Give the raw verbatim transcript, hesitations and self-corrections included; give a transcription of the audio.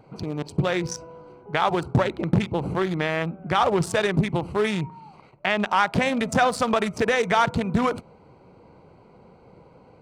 in this place. God was breaking people free, man. God was setting people free. And I came to tell somebody today, God can do it.